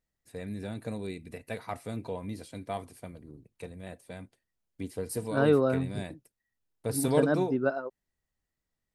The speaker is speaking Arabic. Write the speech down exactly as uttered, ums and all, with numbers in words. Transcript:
فاهمني؟ زمان كانوا بي- بتحتاج حرفيا قواميس عشان تعرف تفهم الكلمات، فاهم؟ بيتفلسفوا قوي في ايوه، الكلمات. بس المتنبي برضو بقى.